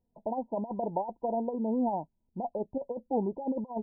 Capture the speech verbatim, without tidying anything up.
ਆਪਣਾ ਸਮਾਂ ਬਰਬਾਦ ਕਰਨ ਲਈ ਨਹੀਂ ਹਾਂ। ਮੈਂ ਇੱਥੇ ਇਹ ਭੂਮਿਕਾ ਨਿਭਾਉਣ